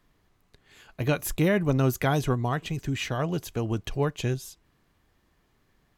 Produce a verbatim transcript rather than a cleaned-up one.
I got scared when those guys were marching through Charlottesville with torches.